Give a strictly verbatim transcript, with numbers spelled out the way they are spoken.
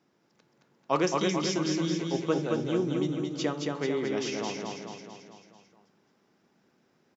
Augustine recently opened a new Min Chiang Kueh restaurant.